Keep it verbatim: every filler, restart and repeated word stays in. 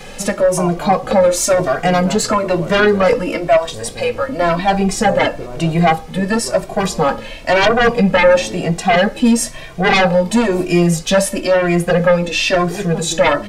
Stickles in the co color silver, and I'm just going to very lightly embellish this paper. Now, having said that, do you have to do this? Of course not. And I won't embellish the entire piece. What I will do is just the areas that are going to show through the star.